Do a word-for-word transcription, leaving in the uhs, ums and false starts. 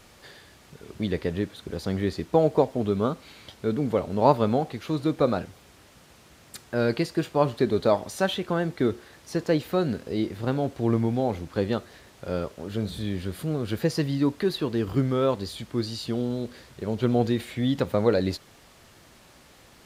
Euh, oui, la quatre G, parce que la cinq G, c'est pas encore pour demain. Euh, donc voilà, on aura vraiment quelque chose de pas mal. Euh, Qu'est-ce que je peux rajouter d'autre? Alors, sachez quand même que cet iPhone est vraiment, pour le moment, je vous préviens, euh, je, ne suis, je, fond, je fais ces vidéos que sur des rumeurs, des suppositions, éventuellement des fuites, enfin voilà, les